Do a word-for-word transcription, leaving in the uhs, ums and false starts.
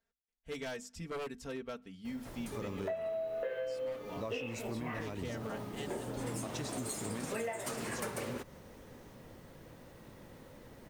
Hey guys, TiVo here to tell you about the Eufy Video. Lascio gli strumenti alla lista. Accesso gli strumenti.